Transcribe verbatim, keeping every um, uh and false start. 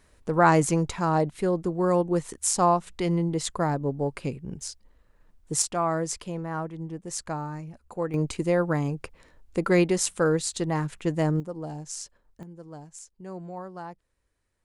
The rising tide filled the world with its soft and indescribable cadence. The stars came out into the sky, according to their rank, the greatest first, and after them the less, and the less no more lacked.